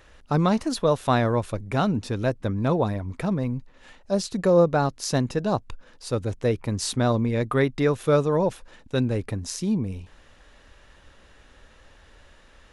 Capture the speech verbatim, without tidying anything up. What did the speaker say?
I might as well fire off a gun to let them know I am coming, as to go about scented up, so that they can smell me a great deal further off than they can see me.